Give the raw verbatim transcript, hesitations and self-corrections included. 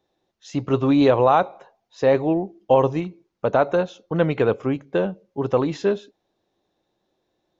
S'hi produïa blat, sègol, ordi, patates, una mica de fruita, hortalisses.